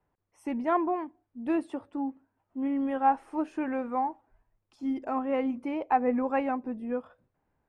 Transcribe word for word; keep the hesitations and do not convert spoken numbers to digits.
C'est bien bon, deux surtout, murmura Fauchelevent, qui, en réalité, avait l'oreille un peu dure.